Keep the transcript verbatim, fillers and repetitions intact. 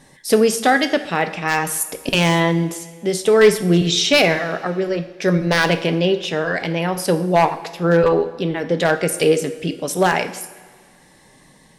So we started the podcast, and the stories we share are really dramatic in nature, and they also walk through, you know, the darkest days of people's lives.